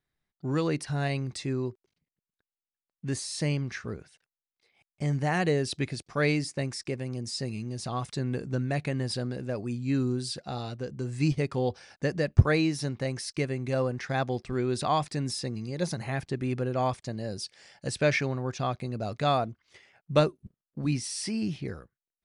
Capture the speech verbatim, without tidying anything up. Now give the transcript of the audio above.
really tying to the same truth. And that is because praise, thanksgiving, and singing is often the mechanism that we use, uh, the, the vehicle that, that praise and thanksgiving go and travel through is often singing. It doesn't have to be, but it often is, especially when we're talking about God. But we see here